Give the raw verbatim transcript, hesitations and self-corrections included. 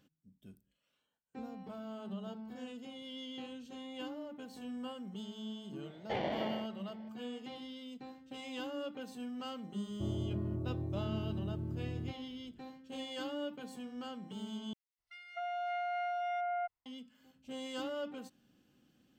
deux. Là-bas dans la prairie, j'ai aperçu mamie. Là-bas dans la prairie, j'ai aperçu mamie. Là-bas dans la prairie, j'ai aperçu mamie. J'ai aperçu